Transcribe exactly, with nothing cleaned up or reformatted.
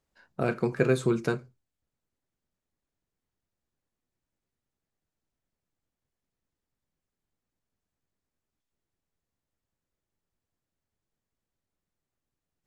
A ver con qué resultan.